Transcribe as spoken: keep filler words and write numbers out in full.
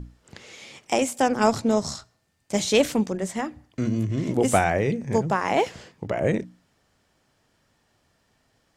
Er ist dann auch noch der Chef vom Bundesheer. Mhm, wobei, ist, ja. wobei, wobei,